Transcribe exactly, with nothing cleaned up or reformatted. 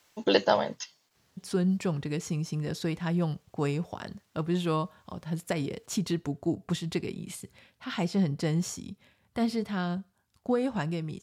completamente。尊重这个星星的，所以他用归还，而不是说哦，他再也弃之不顾，不是这个意思，他还是很珍惜，但是他归还给米